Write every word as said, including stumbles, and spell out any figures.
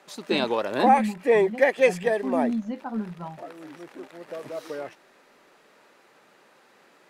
Isso tem agora, né? Acho que tem. O que é que eles querem mais?